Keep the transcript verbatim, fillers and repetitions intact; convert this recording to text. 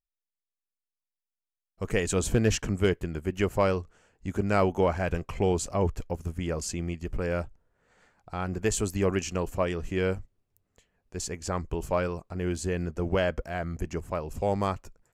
Okay, so it's finished converting the video file. You can now go ahead and close out of the V L C media player. And this was the original file here, this example file, and it was in the WebM video file format.